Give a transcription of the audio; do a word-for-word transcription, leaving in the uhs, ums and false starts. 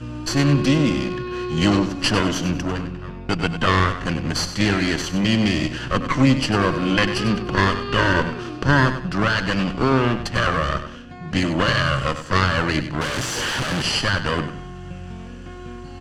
Indeed, you've chosen to encounter the dark and mysterious Mimi, a creature of legend, part dog, part dragon, all terror. Beware her fiery breath and shadowed